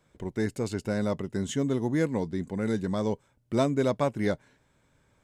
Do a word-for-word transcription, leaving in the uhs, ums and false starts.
La protesta está en la pretensión del gobierno de imponer el llamado Plan de la Patria,